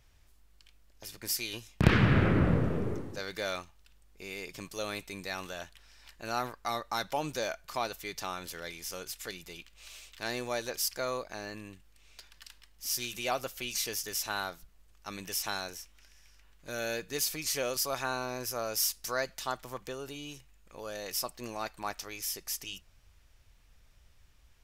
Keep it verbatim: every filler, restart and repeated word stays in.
as we can see, there we go. It can blow anything down there. And I, I, I bombed it quite a few times already, so it's pretty deep. Anyway, let's go and see the other features this have. I mean, this has. Uh, this feature also has a spread type of ability, or something like my three sixty